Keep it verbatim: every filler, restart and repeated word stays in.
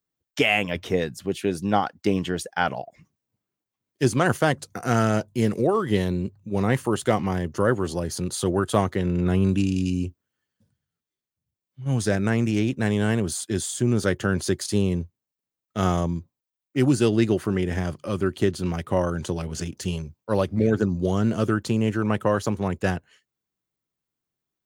gang of kids, which was not dangerous at all. As a matter of fact, uh, in Oregon, when I first got my driver's license, so we're talking ninety, what was that, ninety-eight, ninety-nine? It was as soon as I turned sixteen. Um, it was illegal for me to have other kids in my car until I was eighteen, or like more than one other teenager in my car, something like that.